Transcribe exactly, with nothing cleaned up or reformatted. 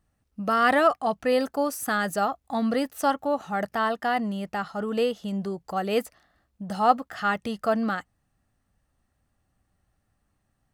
बाह्र अप्रेलको साँझ अमृतसरको हडतालका नेताहरूले हिन्दू कलेज, धब खाटिकनमा